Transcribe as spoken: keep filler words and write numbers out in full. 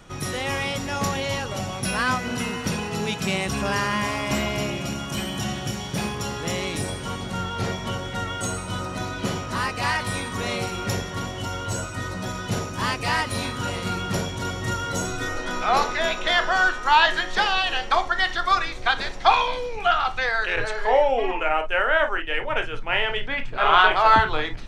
There ain't no hill or mountain we can't climb. Babe, I got you, babe. I got you, babe. Okay, campers, rise and shine, and don't forget your booties, because it's cold out there. It's cold out there every day. What is this, Miami Beach? I don't Not think hardly. So.